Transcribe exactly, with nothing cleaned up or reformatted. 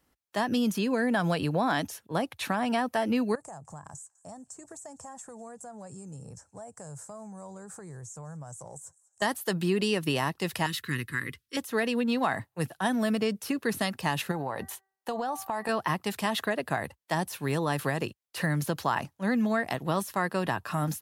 That means you earn on what you want, like trying out that new workout class, and two percent cash rewards on what you need, like a foam roller for your sore muscles. That's the beauty of the Active Cash credit card. It's ready when you are, with unlimited two percent cash rewards. The Wells Fargo Active Cash credit card. That's real life ready. Terms apply. Learn more at wells fargo dot com.